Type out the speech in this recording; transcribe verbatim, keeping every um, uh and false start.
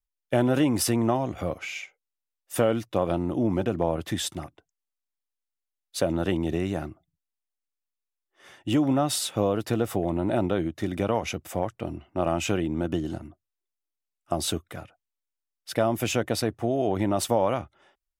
En ringsignal hörs, följt av en omedelbar tystnad. Sen ringer det igen. Jonas hör telefonen ända ut till garageuppfarten när han kör in med bilen. Han suckar. Ska han försöka sig på och hinna svara?